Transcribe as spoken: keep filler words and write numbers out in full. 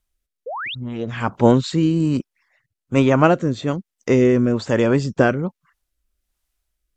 En Japón sí me llama la atención, eh, me gustaría visitarlo.